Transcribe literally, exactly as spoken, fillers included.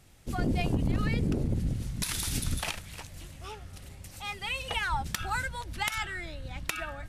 Fun thing to do is, and there you go, a portable battery. I can go wherever.